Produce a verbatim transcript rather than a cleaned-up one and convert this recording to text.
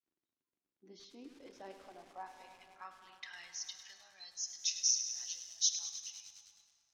The shape is iconographic and probably ties to Filaret's interest in magic and astrology.